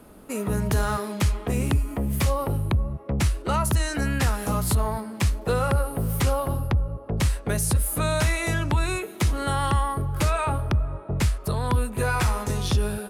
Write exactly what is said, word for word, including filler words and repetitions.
We've been down before, lost in the night, hearts on the floor. Mais ce feu il brûle encore. Ton regard, mais je